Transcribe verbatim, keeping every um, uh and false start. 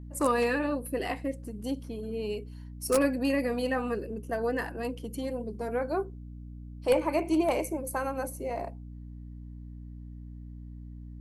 صغيرة وفي الآخر تديكي صورة كبيرة جميلة م- متلونة ألوان كتير ومتدرجة. هي الحاجات دي ليها اسم بس أنا ناسية.